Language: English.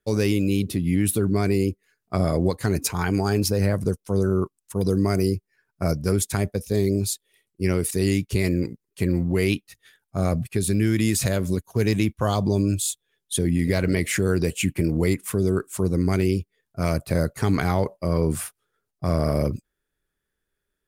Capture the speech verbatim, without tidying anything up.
they need to use their money, uh, what kind of timelines they have their, for their for their money, uh, those type of things. You know, if they can can wait, uh, because annuities have liquidity problems, so you got to make sure that you can wait for the for the money uh, to come out of uh,